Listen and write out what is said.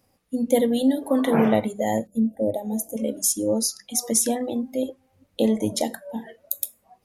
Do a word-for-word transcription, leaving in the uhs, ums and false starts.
Intervino con regularidad en programas televisivos, especialmente el de Jack Paar.